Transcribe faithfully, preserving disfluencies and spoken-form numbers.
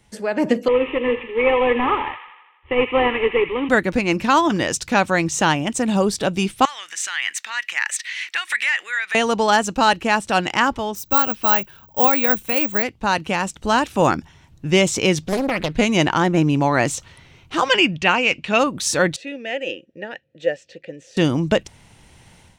whether the solution is real or not. Faith Lam is a Bloomberg opinion columnist covering science and host of the Follow the Science podcast. Don't forget, we're available as a podcast on Apple, Spotify, or your favorite podcast platform. This is Bloomberg Opinion. I'm Amy Morris. How many Diet Cokes are too many? Not just to consume, but